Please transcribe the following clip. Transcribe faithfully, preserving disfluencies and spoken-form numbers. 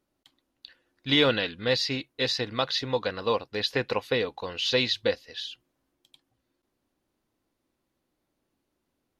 Lionel Messi es el máximo ganador de este trofeo con seis veces.